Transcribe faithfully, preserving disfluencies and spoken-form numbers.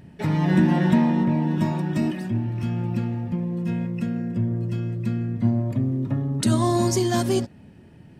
Dozy lovey